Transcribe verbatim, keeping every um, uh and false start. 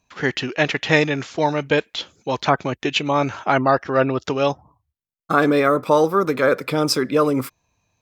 Here to entertain and inform a bit while talking about Digimon. I'm Mark, Run with the Will. I'm A R Pulver, the guy at the concert yelling